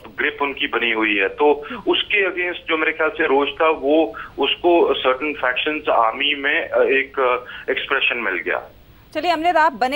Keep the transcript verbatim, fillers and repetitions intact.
Grip उनकी बनी हुई है, तो उसके अगेंस्ट जो मेरे ख्याल से रोष था वो उसको सर्टेन फैक्शंस आर्मी में एक एक्सप्रेशन मिल गया। चलिए अमजद, आप बने